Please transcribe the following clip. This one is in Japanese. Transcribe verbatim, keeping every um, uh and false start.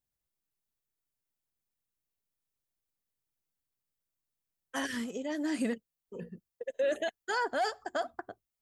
ああ、いらないです。